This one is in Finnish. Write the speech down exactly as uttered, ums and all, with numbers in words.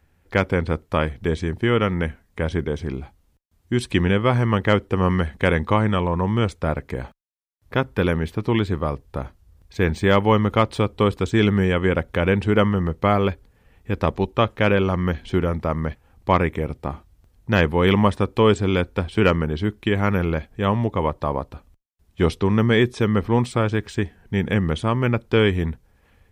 kätensä tai desinfioida ne käsidesillä. Yskiminen vähemmän käyttämämme käden kainaloon on myös tärkeä. Kättelemistä tulisi välttää. Sen sijaan voimme katsoa toista silmiin ja viedä käden sydämemme päälle ja taputtaa kädellämme sydäntämme pari kertaa. Näin voi ilmaista toiselle, että sydämeni sykkii hänelle ja on mukava tavata. Jos tunnemme itsemme flunssaiseksi, niin emme saa mennä töihin